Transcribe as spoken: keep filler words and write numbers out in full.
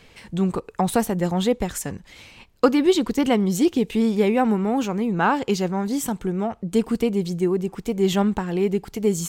Donc en soi, ça dérangeait personne. Au début, j'écoutais de la musique et puis il y a eu un moment où j'en ai eu marre et j'avais envie simplement d'écouter des vidéos, d'écouter des gens me parler, d'écouter des